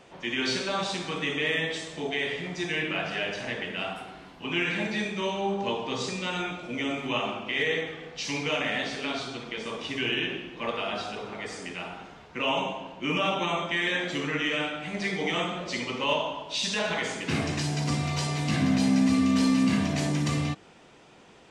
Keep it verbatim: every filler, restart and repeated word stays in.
드디어 신랑 신부님의 축복의 행진을 맞이할 차례입니다. 오늘 행진도 더욱더 신나는 공연과 함께 중간에 신랑 신부님께서 길을 걸어 나가시도록 하겠습니다. 그럼 음악과 함께 두 분을 위한 행진 공연 지금부터 시작하겠습니다.